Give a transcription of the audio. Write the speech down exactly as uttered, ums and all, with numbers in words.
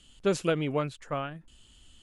Just let me once try.